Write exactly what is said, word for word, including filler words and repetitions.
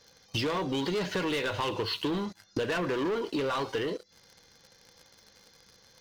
Jo voldria fer-li agafar el costum de veure l'un i l'altre